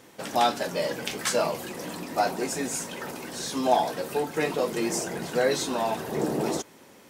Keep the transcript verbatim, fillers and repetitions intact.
planter bed itself, but this is small. The footprint of this is very small.